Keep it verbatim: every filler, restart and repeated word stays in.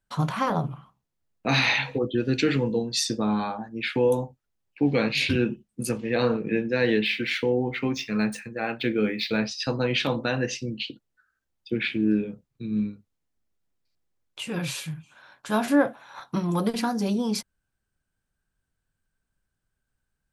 淘汰了吗？唉，我觉得这种东西吧，你说不管是怎么样，人家也是收收钱来参加这个，也是来相当于上班的性质的，就是嗯，确实，主要是，嗯，我对张杰印象。